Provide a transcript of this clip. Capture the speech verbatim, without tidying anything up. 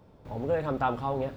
ผมก็เลยทำตามเขาอย่างเงี้ย